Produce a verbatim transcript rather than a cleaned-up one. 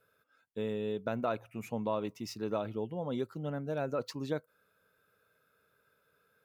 Ee, ben de Aykut'un son davetiyesiyle dahil oldum ama yakın dönemde herhalde açılacak